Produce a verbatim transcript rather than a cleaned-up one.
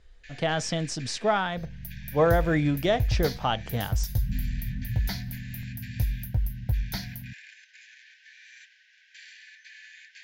Podcast and subscribe wherever you get your podcasts.